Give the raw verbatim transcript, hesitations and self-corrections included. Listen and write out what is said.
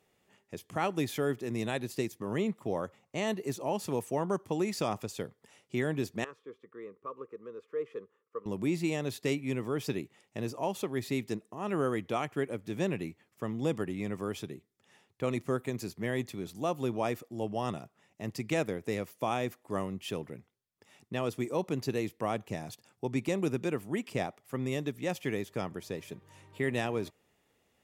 has proudly served in the United States Marine Corps, and is also a former police officer. He earned his master's degree in public administration from Louisiana State University and has also received an honorary doctorate of divinity from Liberty University. Tony Perkins is married to his lovely wife, Lawana, and together they have five grown children. Now, as we open today's broadcast, we'll begin with a bit of recap from the end of yesterday's conversation. Here now is